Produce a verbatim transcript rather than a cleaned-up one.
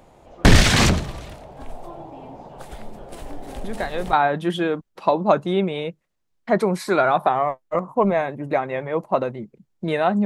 就感觉把就是跑不跑第一名太重视了，然后反而后面就两年没有跑到第一名。你呢？你